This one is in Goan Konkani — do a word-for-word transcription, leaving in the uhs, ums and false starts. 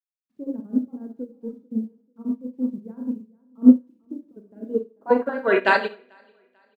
ते ल्हानपणाच्यो गोश्टी आमकां खूब याद आमी कितली करताल्यो खंय खंय वयतालीं